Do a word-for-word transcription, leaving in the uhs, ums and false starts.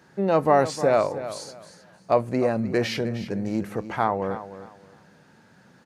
of ourselves, of the ambition, the need for power,